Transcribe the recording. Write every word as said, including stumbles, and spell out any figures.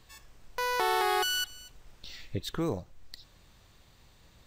It's cool.